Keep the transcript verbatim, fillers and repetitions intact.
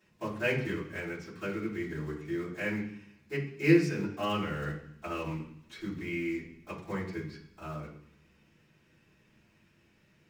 Well, thank you, and it's a pleasure to be here with you. And it is an honor um, to be appointed uh,